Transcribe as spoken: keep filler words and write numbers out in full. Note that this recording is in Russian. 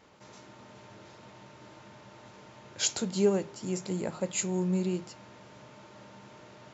что делать если я хочу умереть